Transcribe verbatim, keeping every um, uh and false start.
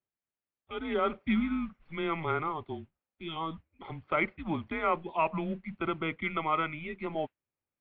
अरे यार सिविल में हम है ना, तो यहाँ हम साइट ही बोलते हैं। आप आप लोगों की तरह बैकएंड हमारा नहीं है कि हम